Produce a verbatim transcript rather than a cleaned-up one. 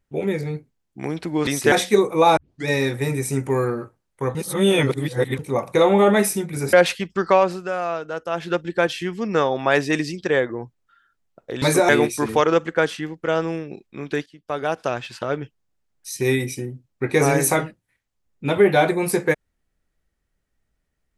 Bom mesmo, hein? Muito gostoso. Você acha que lá é, vende assim por, por pessoinha, lá? Porque lá é um lugar mais simples, assim. Eu acho que por causa da, da taxa do aplicativo, não, mas eles entregam. Eles Mas entregam aí, por sei, fora do aplicativo pra não, não ter que pagar a taxa, sabe? sei, sei. Porque às vezes, Mas, sabe, na verdade, quando você pega